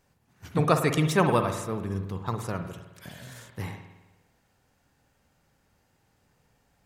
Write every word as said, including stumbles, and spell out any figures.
돈가스에 김치랑 먹어야 맛있어. 우리는 또 한국 사람들은. 네.